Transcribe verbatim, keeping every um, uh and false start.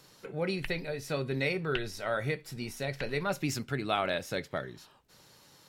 What do you think? So the neighbors are hip to these sex parties. They must be some pretty loud ass sex parties.